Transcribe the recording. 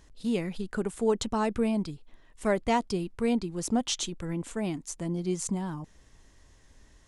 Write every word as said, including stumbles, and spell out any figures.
Here he could afford to buy brandy, for at that date brandy was much cheaper in France than it is now.